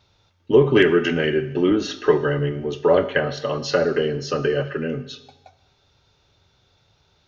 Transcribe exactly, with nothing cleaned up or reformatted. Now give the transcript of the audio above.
Locally originated blues programming was broadcast on Saturday and Sunday afternoons.